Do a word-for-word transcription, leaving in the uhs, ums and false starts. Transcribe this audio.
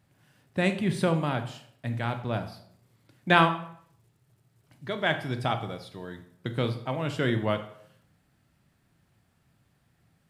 Thank you so much, and God bless. Now, go back to the top of that story, because I want to show you what